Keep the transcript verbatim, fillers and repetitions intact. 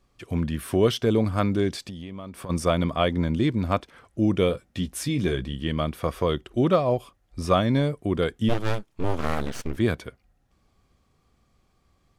um die Vorstellung handelt, die jemand von seinem eigenen Leben hat, oder die Ziele, die jemand verfolgt, oder auch seine oder ihre moralischen Werte.